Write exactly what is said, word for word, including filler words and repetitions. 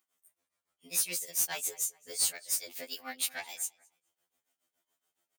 Mistress of Spices, was shortlisted for the Orange Prize.